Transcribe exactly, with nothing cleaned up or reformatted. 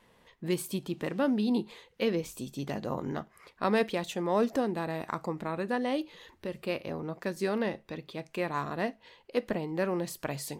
vestiti per bambini e vestiti da donna. A me piace molto andare a comprare da lei perché è un'occasione per chiacchierare e prendere un espresso